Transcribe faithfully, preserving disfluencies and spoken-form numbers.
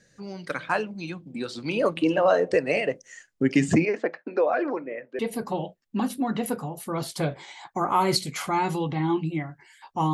un tras álbum y yo, Dios mío, ¿quién la va a detener? Porque sigue sacando álbumes. Difficult, much more difficult for us to, our eyes to travel down here. Um,